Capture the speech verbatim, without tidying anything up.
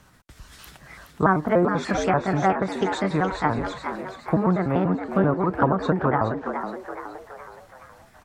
L'altre és associat amb dates fixes dels sants, comunament conegut com el santoral.